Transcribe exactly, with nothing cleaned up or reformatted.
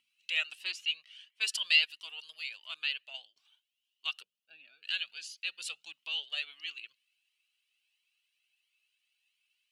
down. The first thing, first time I ever got on the wheel, I made a bowl, like a, you know, and it was it was a good bowl. They were really